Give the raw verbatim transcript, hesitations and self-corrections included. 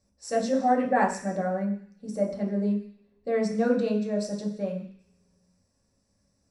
Set your heart at rest, my darling, he said tenderly. There is no danger of such a thing.